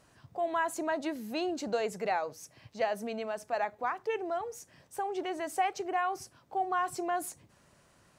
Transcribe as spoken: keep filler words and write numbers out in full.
com máxima de vinte e dois graus. Já as mínimas para Quatro Irmãos são de dezessete graus, com máximas